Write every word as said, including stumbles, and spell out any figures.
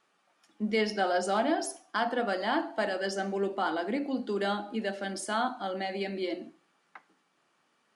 Des d'aleshores ha treballat per a desenvolupar l'agricultura i defensar el medi ambient.